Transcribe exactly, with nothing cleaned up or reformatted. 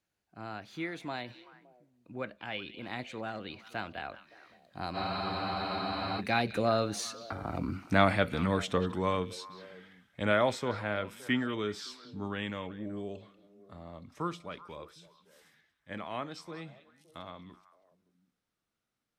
Uh, here's my what I in actuality found out. Um, uh, the guide gloves. Um, now I have the North Star gloves, and I also have fingerless merino wool um, First Light gloves. And honestly, um,